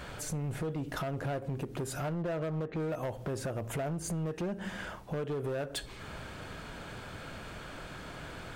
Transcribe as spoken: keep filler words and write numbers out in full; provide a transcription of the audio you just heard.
Für die Krankheiten gibt es andere Mittel, auch bessere Pflanzenmittel. Heute wird